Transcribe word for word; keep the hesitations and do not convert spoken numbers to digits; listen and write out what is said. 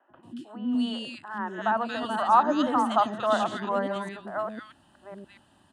we, um, the Bible says, for all who come come short of the glory of their own